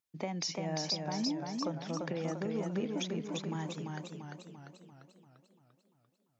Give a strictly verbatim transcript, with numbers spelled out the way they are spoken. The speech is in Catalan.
Dència a Espanya contra el creador d'un virus informàtic.